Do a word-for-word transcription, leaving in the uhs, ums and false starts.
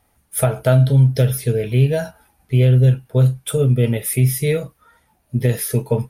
Faltando un tercio de liga, pierde el puesto en beneficio de su compatriota.